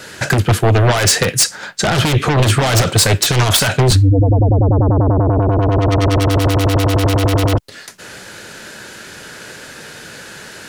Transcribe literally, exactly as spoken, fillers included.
seconds before the rise hits. So as we pull this rise up to say two and a half seconds,